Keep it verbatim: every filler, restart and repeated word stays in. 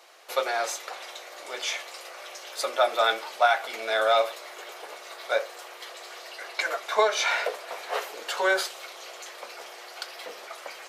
finesse, which sometimes I'm lacking thereof. But I'm gonna push and twist